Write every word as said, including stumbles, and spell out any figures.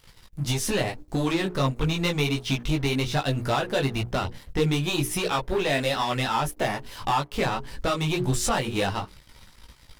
जिसलै courier company ने मेरी चिट्ठी देने शा इन्कार करी दित्ता ते मिगी इस्सी आपूं लैने औने आस्तै आखेआ तां मिगी गुस्सा आई गेआ हा।